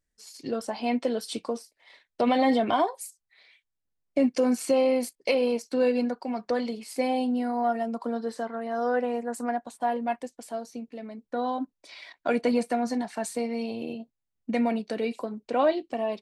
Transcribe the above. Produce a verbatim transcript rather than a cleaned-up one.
los agentes, los chicos toman las llamadas. Entonces, eh, estuve viendo como todo el diseño, hablando con los desarrolladores. La semana pasada, el martes pasado se implementó. Ahorita ya estamos en la fase de de monitoreo y control para ver